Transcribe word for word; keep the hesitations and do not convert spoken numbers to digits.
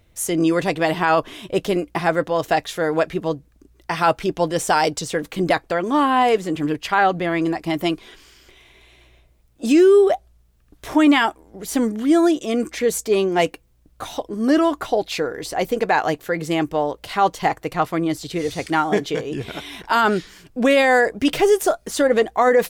And you were talking about how it can have ripple effects for what people, how people decide to sort of conduct their lives in terms of childbearing and that kind of thing. You point out some really interesting, like, little cultures. I think about, like, for example, Caltech, the California Institute of Technology, yeah. um, where because it's a, sort of an art of